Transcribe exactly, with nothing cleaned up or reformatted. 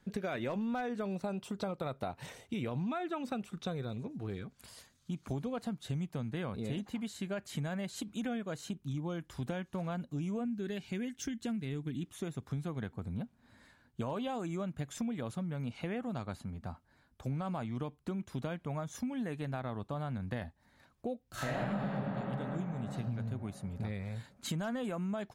트가 연말정산 출장을 떠났다. 이 연말정산 출장이라는 건 뭐예요? 이 보도가 참 재밌던데요. 예. 제이티비씨가 지난해 십일월과 십이월 두 달 동안 의원들의 해외 출장 내역을 입수해서 분석을 했거든요. 여야 의원 백이십육 명이 해외로 나갔습니다. 동남아, 유럽 등 두 달 동안 이십사 개 나라로 떠났는데 꼭 가야 하는 이런 의문이 제기가 되고 있습니다. 네. 지난해 연말